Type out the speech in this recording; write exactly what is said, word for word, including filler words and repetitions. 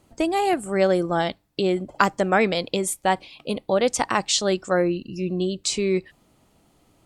The thing I have really learnt in at the moment is that in order to actually grow, you need to